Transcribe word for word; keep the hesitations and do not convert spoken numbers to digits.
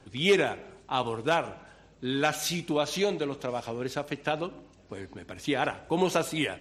pudiera abordar la situación de los trabajadores afectados, pues me parecía, ahora, ¿cómo se hacía?